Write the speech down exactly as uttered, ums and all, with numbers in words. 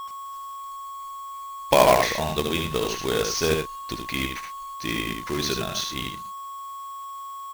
bars on the windows were set to keep the prisoners in.